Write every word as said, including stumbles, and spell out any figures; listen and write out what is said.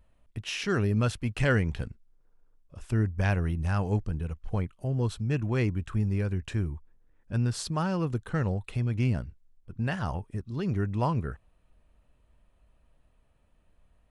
It surely must be Carrington. A third battery now opened at a point almost midway between the other two, and the smile of the colonel came again, but now it lingered longer.